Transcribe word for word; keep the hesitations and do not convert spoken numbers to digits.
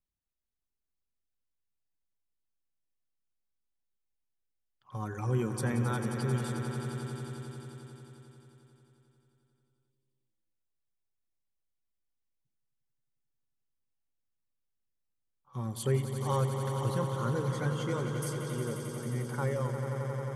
啊，然后有在那里做一些。啊，所以啊，好像爬那个山需要一个司机的，对吧？因为他要